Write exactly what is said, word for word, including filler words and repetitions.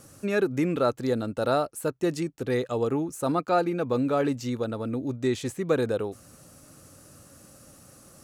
Junior ದಿನ್ ರಾತ್ರಿಯ ನಂತರ, ಸತ್ಯಜೀತ್ ರೇ ಅವರು ಸಮಕಾಲೀನ ಬಂಗಾಳಿ ಜೀವನವನ್ನು ಉದ್ದೇಶಿಸಿ ಬರೆದರು.